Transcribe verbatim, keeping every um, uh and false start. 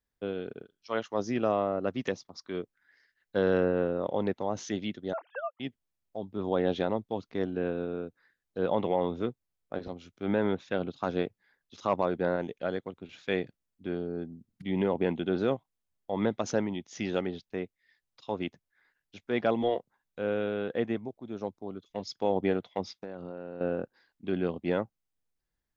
euh, j'aurais choisi la, la vitesse parce que euh, en étant assez vite ou bien assez rapide, on peut voyager à n'importe quel euh, euh, endroit on veut. Par exemple, je peux même faire le trajet du travail ou bien à l'é- à l'école que je fais de d'une heure ou bien de deux heures en même pas cinq minutes si jamais j'étais trop vite. Je peux également euh, aider beaucoup de gens pour le transport ou bien le transfert euh, de leurs biens.